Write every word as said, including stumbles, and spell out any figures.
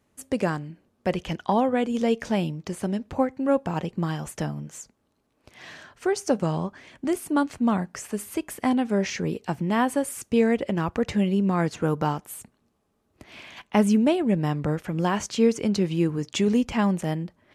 has begun, but it can already lay claim to some important robotic milestones. First of all, this month marks the sixth anniversary of NASA's Spirit and Opportunity Mars robots. As you may remember from last year's interview with Julie Townsend,